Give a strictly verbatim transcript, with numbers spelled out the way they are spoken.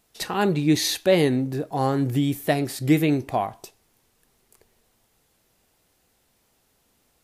time do you spend on the Thanksgiving part?